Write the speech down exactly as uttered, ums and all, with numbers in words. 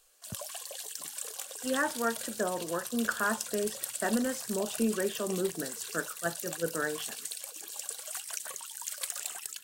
He has worked to build working class-based feminist multiracial movements for collective liberation.